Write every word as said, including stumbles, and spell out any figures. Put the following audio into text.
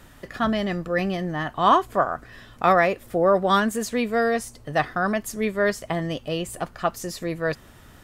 come in and bring in that offer. All right, Four of Wands is reversed, the Hermit's reversed, and the Ace of Cups is reversed.